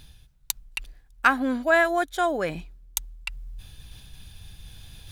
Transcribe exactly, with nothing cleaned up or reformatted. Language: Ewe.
Ahuhɔe wotsɔ wɔe.